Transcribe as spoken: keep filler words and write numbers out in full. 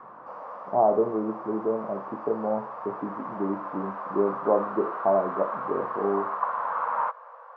Uh, I don't really play them. I prefer more strategic based games. That's what that's how I got the whole